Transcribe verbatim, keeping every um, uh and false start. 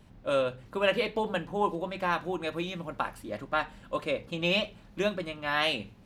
เออคือเวลาที่ไอ้ปุ้มมันพูดกูก็ไม่กล้าพูดไงเพราะยี่มันคนปากเสียถูกป่ะโอเคทีนี้เรื่องเป็นยังไง